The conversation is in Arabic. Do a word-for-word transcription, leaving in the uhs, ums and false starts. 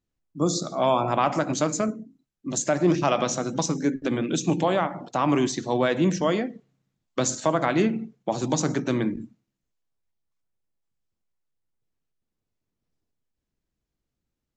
بص، اه انا هبعت لك مسلسل بس تلاتين حلقه، بس هتتبسط جدا منه. اسمه طايع بتاع عمرو يوسف، هو قديم شويه بس اتفرج عليه وهتتبسط جدا منه.